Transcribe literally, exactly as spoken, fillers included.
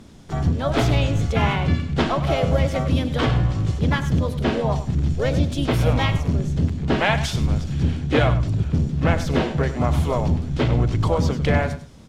No chains, Dad. Okay, where's your B M W? You're not supposed to walk. Where's your Jeep, your Maximus? Maximus? Yeah, Maximus will break my flow. And with the cost of gas